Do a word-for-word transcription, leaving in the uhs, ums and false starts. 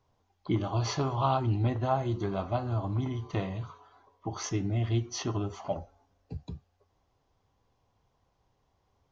Il recevra une médaille de la valeur militaire pour ses mérites sur le front.